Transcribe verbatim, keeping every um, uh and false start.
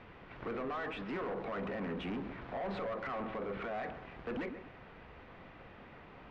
with a large zero-point energy also account for the fact that